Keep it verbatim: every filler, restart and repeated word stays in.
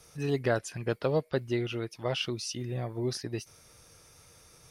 Делегация готова поддерживать Ваши усилия в русле достижения